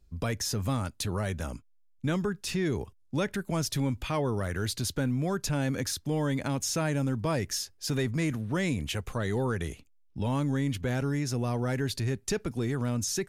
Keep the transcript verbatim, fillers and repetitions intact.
Bike Savant to ride them. Number two, Lectric wants to empower riders to spend more time exploring outside on their bikes, so they've made range a priority. Long-range batteries allow riders to hit typically around sixty